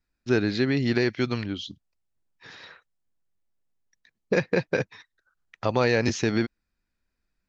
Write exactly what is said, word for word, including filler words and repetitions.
derece bir hile yapıyordum diyorsun. Ama yani sebebi